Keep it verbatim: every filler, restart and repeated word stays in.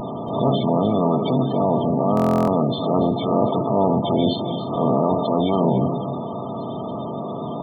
Starting throughout the provinces throughout the afternoon.